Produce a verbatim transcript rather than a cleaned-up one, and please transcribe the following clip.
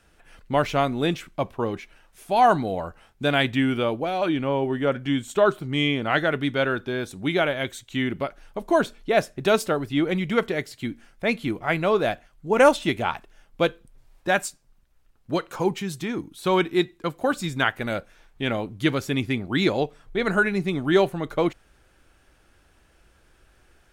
Marshawn Lynch approach far more than I do the, well, you know, we got to do, it starts with me and I got to be better at this. We got to execute. But of course, yes, it does start with you and you do have to execute. Thank you. I know that. What else you got? But that's what coaches do. So it, it of course, he's not going to, you know, give us anything real. We haven't heard anything real from a coach